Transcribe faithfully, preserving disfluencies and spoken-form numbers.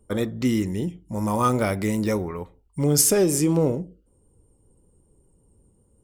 n'eddiini mu mawanga ag'enjawulo. Mu nsi ezimu